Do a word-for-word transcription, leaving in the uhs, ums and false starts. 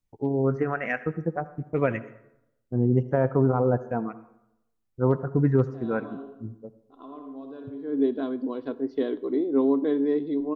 ও যে মানে এত কিছু কাজ করতে পারে, মানে জিনিসটা খুবই ভালো লাগছে আমার। রোবটটা খুবই জোস ছিল হ্যাঁ, আর কি। আমার আমার মজার বিষয় যেটা আমি তোমার সাথে শেয়ার করি, রোবটের যে হিউম্যান